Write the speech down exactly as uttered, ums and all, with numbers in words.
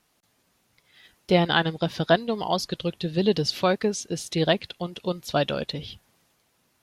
Der in einem Referendum ausgedrückte Wille des Volkes ist direkt und unzweideutig.